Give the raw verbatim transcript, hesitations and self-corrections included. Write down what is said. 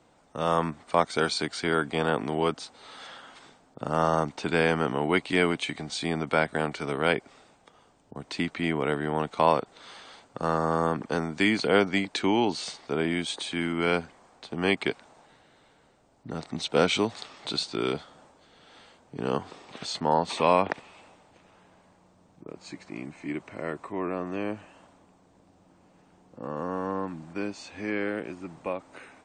Um, Fox R six here again out in the woods. Um, today I'm at my Wikia, which you can see in the background to the right, or T P, whatever you want to call it. Um, and these are the tools that I used to uh, to make it. Nothing special, just a you know a small saw, about sixteen feet of paracord on there. Um, this here is a buck